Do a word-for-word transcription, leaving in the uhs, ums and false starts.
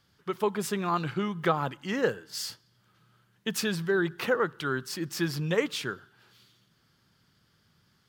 but focusing on who God is. It's his very character. It's, it's his nature.